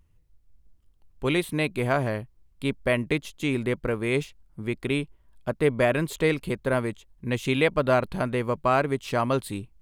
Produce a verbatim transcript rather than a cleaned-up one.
Police ਨੇ ਕਿਹਾ ਹੈ ਕਿ ਪੈਂਟਿਚ ਝੀਲ ਦੇ ਪ੍ਰਵੇਸ਼, ਵਿਕਰੀ ਅਤੇ ਬੈਰਨਸਡੇਲ ਖੇਤਰਾਂ ਵਿੱਚ ਨਸ਼ੀਲੇ ਪਦਾਰਥਾਂ ਦੇ ਵਪਾਰ ਵਿੱਚ ਸ਼ਾਮਲ ਸੀ।